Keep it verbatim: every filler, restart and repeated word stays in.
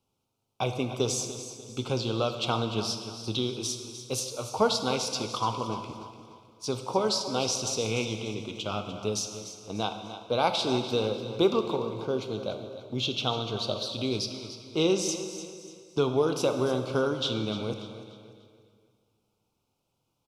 I think this, because your love challenges to do, is it's of course nice to compliment people. It's of course nice to say, hey, you're doing a good job in this and that. But actually the biblical encouragement that we should challenge ourselves to do is, is the words that we're encouraging them with,